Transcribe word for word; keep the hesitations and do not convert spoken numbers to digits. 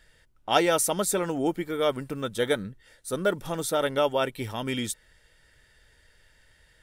ఆయా సమస్యలను ఓపికగా వింటున్న జగన్ సందర్భానుసారంగా వారికి హామీలు